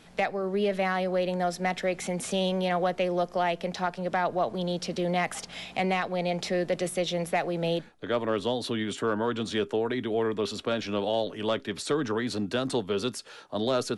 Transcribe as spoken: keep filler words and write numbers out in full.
that we're reevaluating those metrics and seeing, you know, what they look like and talking about what we need to do next. And that went into the decisions that we made. The governor has also used her emergency authority to order the suspension of all elective surgeries and dental visits unless it's